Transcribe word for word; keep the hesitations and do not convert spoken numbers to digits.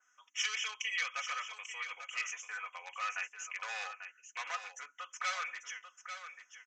中小企業だからこそそういうとこ軽視してるのかわからないですけど、まあ、まずずっと使うんで、ずっと使うんで